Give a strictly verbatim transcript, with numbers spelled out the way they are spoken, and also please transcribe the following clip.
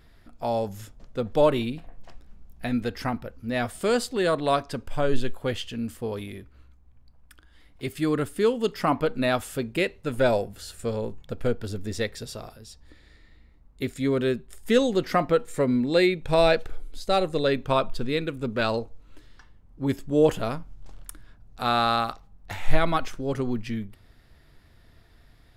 of the body and the trumpet. Now, firstly, I'd like to pose a question for you. If you were to fill the trumpet, now forget the valves for the purpose of this exercise. If you were to fill the trumpet from lead pipe, start of the lead pipe to the end of the bell with water, uh, how much water would you